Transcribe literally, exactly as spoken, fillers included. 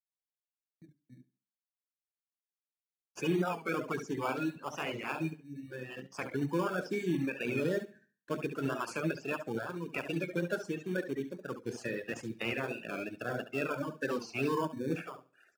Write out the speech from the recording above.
Sí, no, pero pues igual, o sea, ya me saqué un gol así y me reí de él, porque pues nada más era una estrella fugaz, que a fin de cuentas sí es un meteorito, pero pues se desintegra al, al entrar a la Tierra, ¿no? Pero sí duró mucho.